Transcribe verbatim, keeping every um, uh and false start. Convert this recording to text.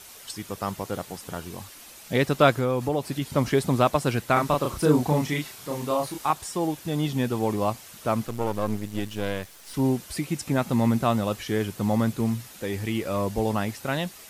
si to Tampa teda postražila. Je to tak, bolo cítiť v tom šiestom zápase, že Tampa to chce ukončiť, tomu Dallasu absolútne nič nedovolila. Tam to bolo veľmi vidieť, že sú psychicky na to momentálne lepšie, že to momentum tej hry bolo na ich strane.